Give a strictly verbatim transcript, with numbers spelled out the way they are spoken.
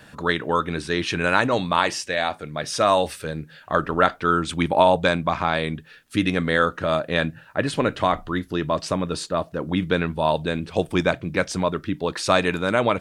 great organization. And I know my staff and myself and our directors, we've all been behind Feeding America. And I just want to talk briefly about some of the stuff that we've been involved in. Hopefully that can get some other people excited. And then I want to